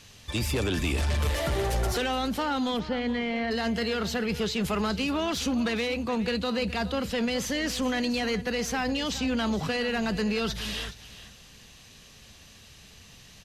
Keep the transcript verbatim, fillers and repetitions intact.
Noticia del día. Se lo avanzábamos en el anterior servicios informativos. Un bebé en concreto de catorce meses, una niña de tres años y una mujer eran atendidos